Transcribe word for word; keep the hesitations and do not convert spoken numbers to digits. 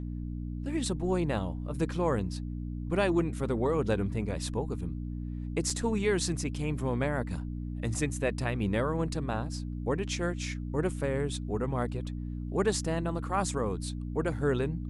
There is a boy now, of the Clorans, but I wouldn't for the world let him think I spoke of him. It's two years since he came from America, and since that time he never went to mass, or to church, or to fairs, or to market, or to stand on the crossroads, or to hurling,